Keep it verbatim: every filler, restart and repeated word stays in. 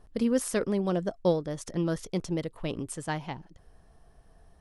but he was certainly one of the oldest and most intimate acquaintances I had.